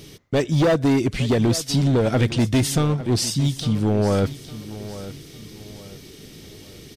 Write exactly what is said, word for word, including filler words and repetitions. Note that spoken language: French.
Bah, il y a des, et puis il y a le style avec les dessins aussi qui vont, euh,